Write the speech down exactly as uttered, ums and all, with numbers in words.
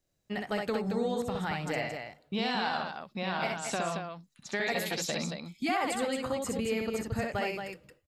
like the, like the rules behind it. Yeah, yeah. yeah. So, so it's very interesting. interesting. Yeah, it's really cool to be able to put like